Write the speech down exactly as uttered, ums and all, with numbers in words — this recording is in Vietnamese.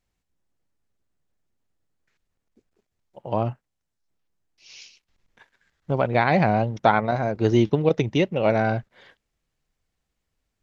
Ủa, nó bạn gái hả? Toàn là hả, kiểu gì cũng có tình tiết gọi là